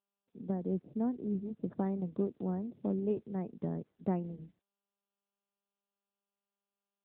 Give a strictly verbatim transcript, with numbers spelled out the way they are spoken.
but it's not easy to find a good one for late night di- dining.